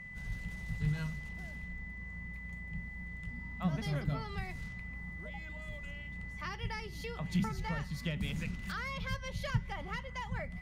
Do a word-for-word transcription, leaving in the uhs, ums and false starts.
Now. Oh, this is Boomer. Reloading. How did I shoot? Oh Jesus from Christ! That? You scared me. I have a shotgun. How did that work?